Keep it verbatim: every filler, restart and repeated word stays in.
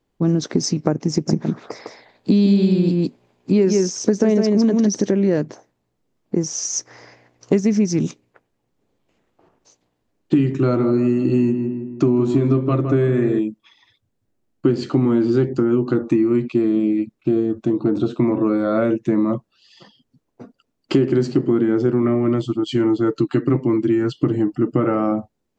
Bueno, es que sí participan. Y, y es, pues también es como una triste realidad. Es, es difícil. Sí, claro, y, y tú siendo parte de, pues como de ese sector educativo y que, que te encuentras como rodeada del tema, ¿qué crees que podría ser una buena solución? O sea, ¿tú qué propondrías, por ejemplo, para